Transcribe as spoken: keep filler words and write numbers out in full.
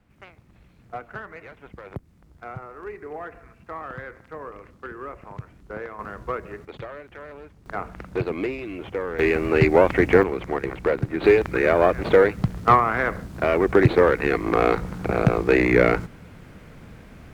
Uh, Kermit. Yes, Mister President. Uh, to read the Washington Star editorial is pretty rough on us today on our budget. The Star editorial is? Yeah. There's a mean story in the Wall Street Journal this morning, Mister President. You see it? The Al Otten story? No, I haven't. Uh, we're pretty sore at him. Uh, uh, the... Uh,